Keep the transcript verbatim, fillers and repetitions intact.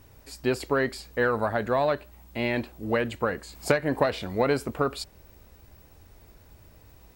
disc brakes, air over hydraulic, and wedge brakes. Second question, what is the purpose